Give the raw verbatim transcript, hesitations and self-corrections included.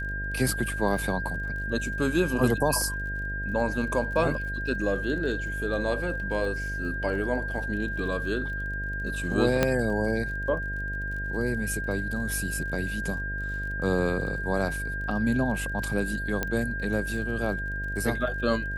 qu'est-ce que tu pourras faire en campagne? Mais tu peux vivre Moi, je pense. dans une campagne Ouais. à côté de la ville et tu fais la navette, bah, c'est, par exemple, trente minutes de la ville et tu veux. Ouais, ouais. Quoi Ouais, mais c'est pas évident aussi, c'est pas évident. Euh, voilà, f- un mélange entre la vie urbaine et la vie rurale, c'est ça? Exactement.